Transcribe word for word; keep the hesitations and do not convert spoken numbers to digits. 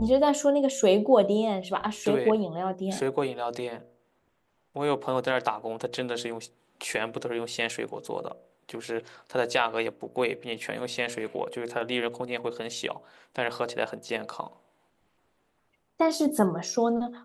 你是在说那个水果店是吧？啊，水果对，饮料店。水果饮料店，我有朋友在那儿打工，他真的是用全部都是用鲜水果做的，就是它的价格也不贵，并且全用鲜水果，就是它的利润空间会很小，但是喝起来很健康。但是怎么说呢？